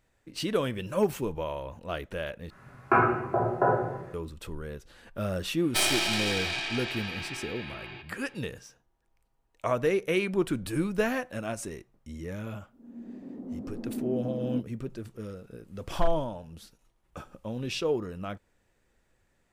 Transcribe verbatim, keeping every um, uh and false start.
She don't even know football like that. And those of Torres. Uh, she was sitting there looking, and she said, "Oh my goodness, are they able to do that?" And I said, "Yeah." He put the forearm, he put the uh, the palms on his shoulder and knocked.